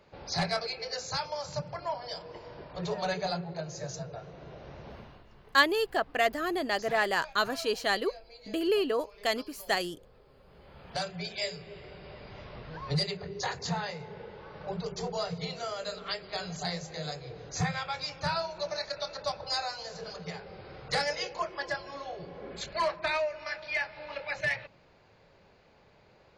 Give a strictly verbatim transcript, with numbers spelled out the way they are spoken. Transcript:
Zakat bagi kita sama sepenuhnya untuk mereka lakukan siasatan. అనేక ప్రధాన నగరాల అవశేషాలు ఢిల్లీలో కనిపిస్తాయి. Dan B N menjadi pencacai untuk cuba hina dan aibkan saya sekali lagi. Saya nak bagi tahu kepada ketua-ketua pengarang yang sedemikian. Jangan ikut macam dulu. sepuluh tahun maki aku lepas saya